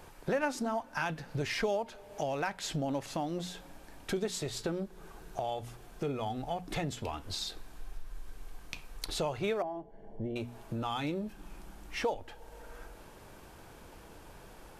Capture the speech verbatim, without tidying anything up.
Let us now add the short or lax monophthongs to the system of the long or tense ones. So here are the nine short.